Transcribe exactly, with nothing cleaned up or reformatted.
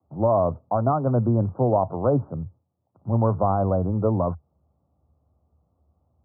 love are not going to be in full operation when we're violating the love